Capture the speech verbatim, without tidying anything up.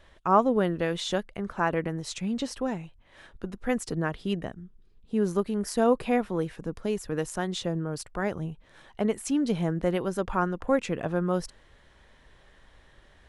All the windows shook and clattered in the strangest way, but the prince did not heed them. He was looking so carefully for the place where the sun shone most brightly, and it seemed to him that it was upon the portrait of a most